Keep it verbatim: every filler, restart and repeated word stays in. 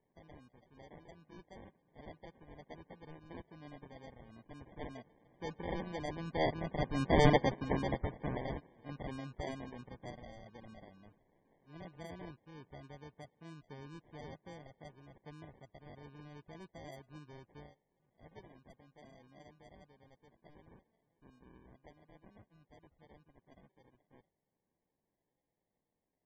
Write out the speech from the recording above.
Excelente, si la rallentita, la rallentata della qualità della bellezza non è deve avere un'atmosfera che prende all'interno tra puntare la partita della persona entra all'interno dentro terra delle merende. Una zona in cui quando avete appunto iniziato era quasi una scommessa per la resina di qualità, oggi invece è diventata un po' il eldorado della persona, quindi abbiamo ragione un po' differente di carattere rispetto.